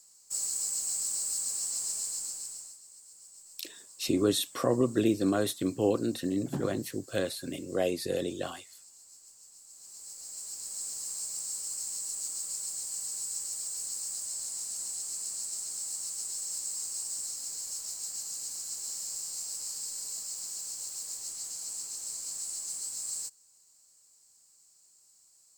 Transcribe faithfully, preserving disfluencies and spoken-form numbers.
She was probably the most important and influential person in Ray's early life.